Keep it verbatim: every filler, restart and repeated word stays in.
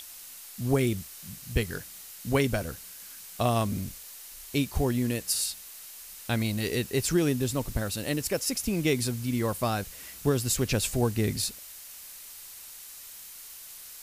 way bigger, way better. Um, eight core units. I mean, it, it's really, there's no comparison. And it's got sixteen gigs of D D R five, whereas the Switch has four gigs.